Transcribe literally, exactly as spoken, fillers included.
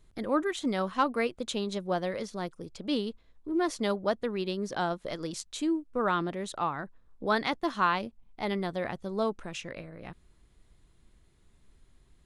In order to know how great the change of weather is likely to be, we must know what the readings of at least two barometers are, one at the high and another at the low pressure area.